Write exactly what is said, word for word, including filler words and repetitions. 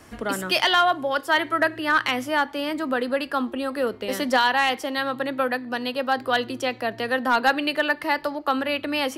पुराना। इसके अलावा बहुत सारे प्रोडक्ट यहाँ ऐसे आते हैं जो बड़ी बड़ी कंपनियों के होते हैं। जैसे जारा, एच एंड एम अपने प्रोडक्ट बनने के बाद क्वालिटी चेक करते हैं, अगर धागा भी निकल रखा है तो वो कम रेट में ऐसी